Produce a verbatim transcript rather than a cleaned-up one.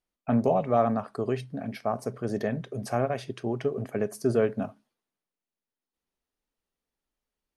An Bord waren nach Gerüchten ein schwarzer Präsident und zahlreiche tote und verletzte Söldner.